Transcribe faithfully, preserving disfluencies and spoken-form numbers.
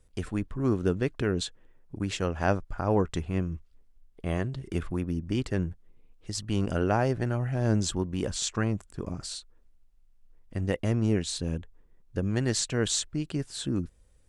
If we prove the victors, we shall have power to him. And if we be beaten, his being alive in our hands will be a strength to us. And the Emir said, The minister speaketh sooth.